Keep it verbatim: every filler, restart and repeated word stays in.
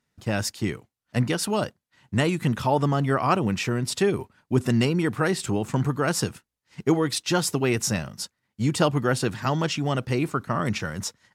Q. And guess what? Now you can call them on your auto insurance too with the Name Your Price tool from Progressive. It works just the way it sounds. You tell Progressive how much you want to pay for car insurance,